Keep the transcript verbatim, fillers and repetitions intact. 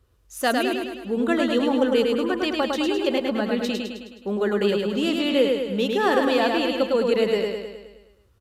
சமீர், உங்களையும் உங்களுடைய குடும்பத்தை பற்றியும் எனக்கு மகிழ்ச்சி. உங்களுடைய புதிய வீடு மிக அருமையாக இருக்க போகிறது.